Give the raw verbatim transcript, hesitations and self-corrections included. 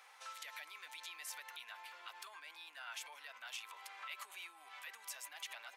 Vďaka nim vidíme svet inak a to mení náš pohľad na život. EcoView, vedúca značka na